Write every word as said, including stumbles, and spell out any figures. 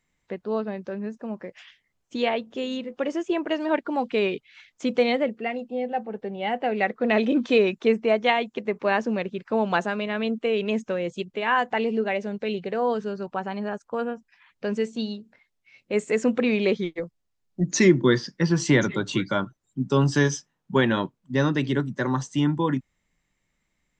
respetuoso. Entonces, como que sí hay que ir, por eso siempre es mejor como que si tienes el plan y tienes la oportunidad de hablar con alguien que, que esté allá y que te pueda sumergir como más amenamente en esto, decirte, ah, tales lugares son peligrosos o pasan esas cosas. Entonces sí, es, es un privilegio. Sí, pues eso es cierto, chica. Entonces, bueno, ya no te quiero quitar más tiempo. Ahorita